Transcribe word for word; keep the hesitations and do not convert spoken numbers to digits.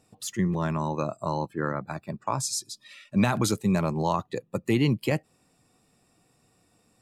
streamline all the all of your uh, back-end processes. And that was the thing that unlocked it. But they didn't get